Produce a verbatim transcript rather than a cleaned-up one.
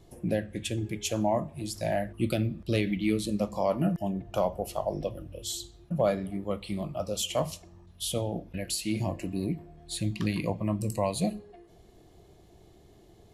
That picture-in-picture mode is that you can play videos in the corner on top of all the windows while you're working on other stuff. So let's see how to do it. Simply open up the browser.